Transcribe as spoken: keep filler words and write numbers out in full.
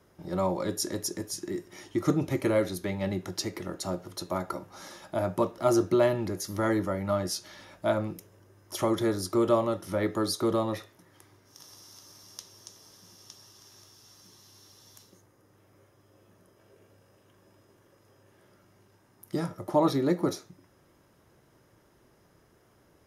You know, it's it's it's it, you couldn't pick it out as being any particular type of tobacco, uh, but as a blend, it's very very nice. Um, throat hit is good on it. Vapor is good on it. Yeah, a quality liquid.